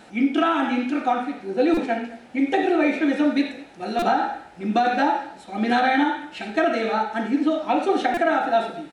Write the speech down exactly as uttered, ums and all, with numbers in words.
intra and inter-conflict resolution, integral Vaishnavism with Vallabha, Nimbarda, Swaminarayana, Shankaradeva, and also Shankara philosophy.